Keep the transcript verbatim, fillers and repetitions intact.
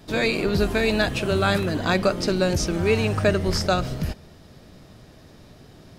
Very, it was a very natural alignment. I got to learn some really incredible stuff.